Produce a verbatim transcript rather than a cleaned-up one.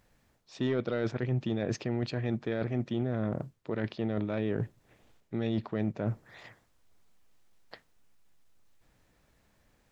Sí, otra vez Argentina. Es que hay mucha gente de Argentina por aquí en Outlier. Me di cuenta.